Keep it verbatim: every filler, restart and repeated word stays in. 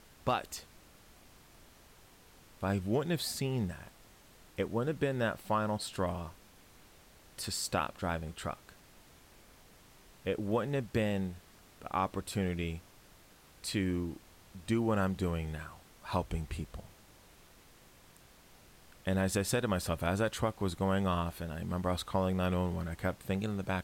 But if I wouldn't have seen that, it wouldn't have been that final straw to stop driving truck. It wouldn't have been the opportunity to do what I'm doing now, helping people. And as I said to myself, as that truck was going off, and I remember I was calling nine one one, I kept thinking in the back